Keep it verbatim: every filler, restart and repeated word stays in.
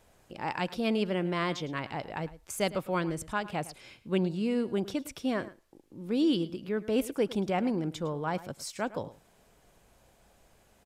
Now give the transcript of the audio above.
I, I can't even imagine. I, I, I said before on this podcast, when you when kids can't read, you're basically condemning them to a life of struggle.